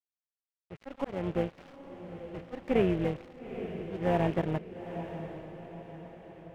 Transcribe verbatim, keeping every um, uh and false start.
de ser coherentes, de ser creíbles y de dar alternativas.